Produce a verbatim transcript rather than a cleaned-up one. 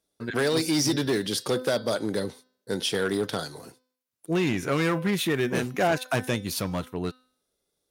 Really easy to do. Just click that button, go and share to your timeline. Please. I mean, I appreciate it. And gosh, I thank you so much for listening.